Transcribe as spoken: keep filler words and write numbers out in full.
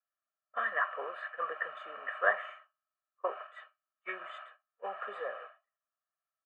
Pineapples can be consumed fresh, cooked, juiced or preserved.